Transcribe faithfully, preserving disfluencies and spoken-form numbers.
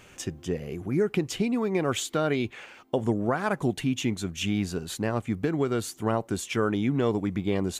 Today, we are continuing in our study of the radical teachings of Jesus. Now, if you've been with us throughout this journey, you know that we began this